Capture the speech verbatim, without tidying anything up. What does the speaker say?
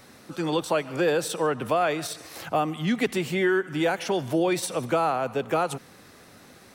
something that looks like this or a device, um, you get to hear the actual voice of God, that God's